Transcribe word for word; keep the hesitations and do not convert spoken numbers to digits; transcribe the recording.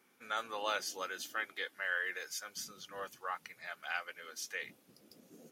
Nonetheless let his friend get married at Simpson's North Rockingham Avenue estate.